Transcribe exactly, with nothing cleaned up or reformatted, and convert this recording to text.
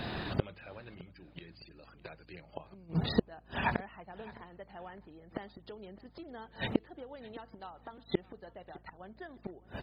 那么台湾的民主也起了很大的变化。嗯，是的。而海峡论坛在台湾解严三十周年之际呢，也特别为您邀请到当时负责代表台湾政府